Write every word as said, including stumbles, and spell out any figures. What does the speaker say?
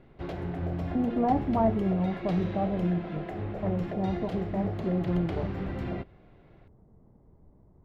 He is less widely known for his other interests, for example his ex-slavery work.